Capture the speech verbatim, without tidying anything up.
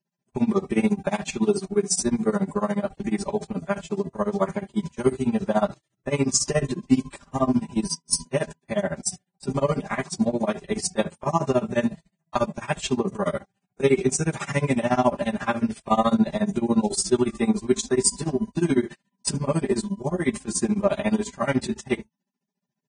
Pumbaa being bachelors with Simba and growing up to be his ultimate bachelor bro, like I keep joking about, they instead become his step-parents. Timon acts more like a stepfather than a bachelor bro. They, instead of hanging out and having fun and doing all silly things, which they still do, Timon is worried for Simba and is trying to take